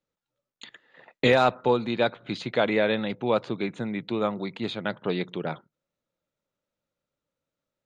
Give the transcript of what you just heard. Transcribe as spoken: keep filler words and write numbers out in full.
Ea Paul Dirac fisikariaren aipu batzuk gehitzen ditudan Wikiesanak proiektura.